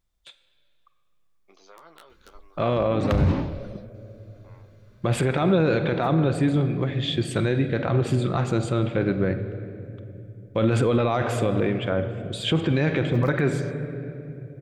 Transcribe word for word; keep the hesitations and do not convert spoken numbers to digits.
ده زمان قوي الكلام ده. اه اه زمان. مم. بس كانت عامله كانت عامله سيزون وحش السنه دي، كانت عامله سيزون احسن السنه اللي فاتت باين. ولا ولا العكس ولا ايه مش عارف، بس شفت ان هي كانت في مراكز.